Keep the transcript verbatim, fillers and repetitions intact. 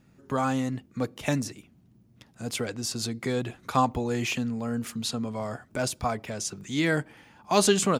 Brian McKenzie. That's right. This is a good compilation learned from some of our best podcasts of the year. Also, just want